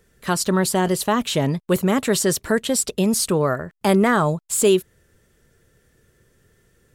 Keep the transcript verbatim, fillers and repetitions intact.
customer satisfaction with mattresses purchased in-store. And now, save